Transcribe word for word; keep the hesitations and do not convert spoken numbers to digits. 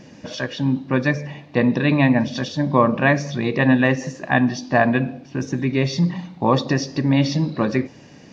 construction projects, tendering and construction contracts, rate analysis and standard specification, cost estimation, project